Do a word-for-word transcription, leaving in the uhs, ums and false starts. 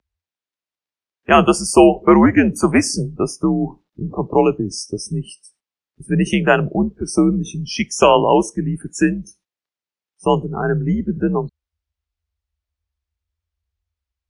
Ja, und das ist so beruhigend zu wissen, dass du in Kontrolle bist, dass nicht, dass wir nicht irgendeinem unpersönlichen Schicksal ausgeliefert sind, sondern einem liebenden und